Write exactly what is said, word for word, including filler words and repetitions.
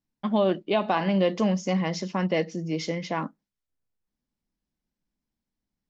然后要把那个重心还是放在自己身上。